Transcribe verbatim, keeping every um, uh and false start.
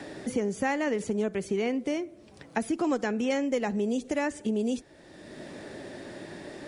En sala del señor presidente, así como también de las ministras y ministros.